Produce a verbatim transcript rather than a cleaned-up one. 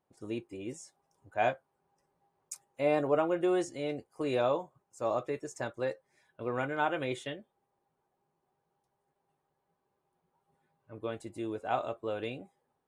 delete these, okay? And what I'm going to do is in Clio, so I'll update this template. I'm going to run an automation. I'm going to do without uploading.